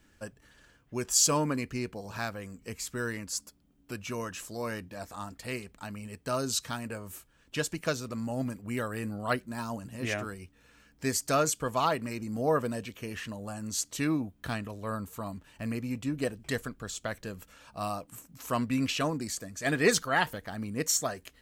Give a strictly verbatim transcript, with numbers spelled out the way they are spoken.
But with so many people having experienced the George Floyd death on tape, I mean, it does kind of, just because of the moment we are in right now in history, yeah. this does provide maybe more of an educational lens to kind of learn from. And maybe you do get a different perspective uh, from being shown these things. And it is graphic. I mean, it's like